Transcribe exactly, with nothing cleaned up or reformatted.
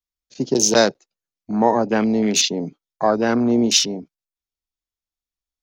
حرفی که زد ما آدم نمیشیم آدم نمیشیم